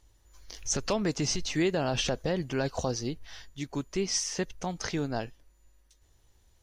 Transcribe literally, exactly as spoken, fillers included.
Sa tombe était située dans la chapelle de la Croisée, du côté septentrional.